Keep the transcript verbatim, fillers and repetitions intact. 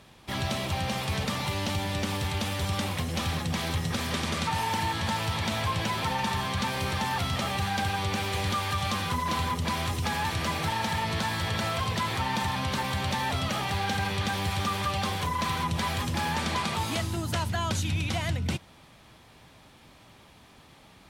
Je tu zas další den, kdy